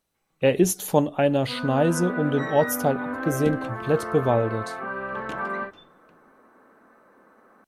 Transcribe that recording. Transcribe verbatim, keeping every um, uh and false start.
Er ist von einer Schneise um den Ortsteil abgesehen komplett bewaldet.